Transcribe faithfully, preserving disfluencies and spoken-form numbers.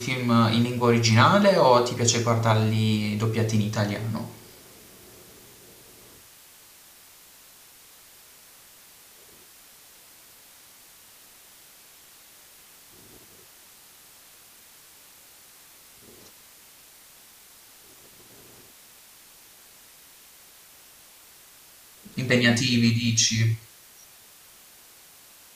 film in lingua originale o ti piace guardarli doppiati in italiano? Impegnativi, dici?